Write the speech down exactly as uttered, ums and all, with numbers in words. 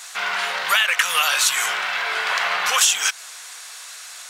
radicalize you, push you